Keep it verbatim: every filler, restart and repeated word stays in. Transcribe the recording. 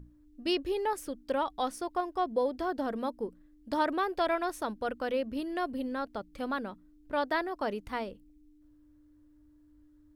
ବିଭିନ୍ନ ସୂତ୍ର ଅଶୋକଙ୍କ ବୌଦ୍ଧଧର୍ମକୁ ଧର୍ମାନ୍ତରଣ ସମ୍ପର୍କରେ ଭିନ୍ନ ଭିନ୍ନ ତଥ୍ୟମାନ ପ୍ରଦାନ କରିଥାଏ ।